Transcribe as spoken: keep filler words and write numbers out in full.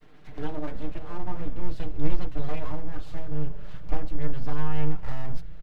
In other words, you can only use, it, use a delay over certain parts of your design. As